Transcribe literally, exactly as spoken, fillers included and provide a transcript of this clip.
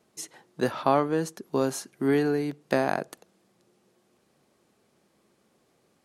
The harvest was really bad.